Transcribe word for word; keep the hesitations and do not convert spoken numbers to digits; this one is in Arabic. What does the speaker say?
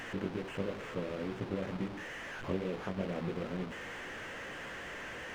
بيتصرف يوسف وهبي هو محمد عبد الوهاب.